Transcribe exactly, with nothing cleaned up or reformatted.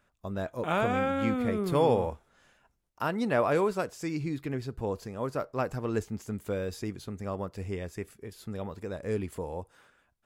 on their upcoming oh. U K tour. And, you know, I always like to see who's going to be supporting. I always like to have a listen to them first, see if it's something I want to hear, see if it's something I want to get there early for.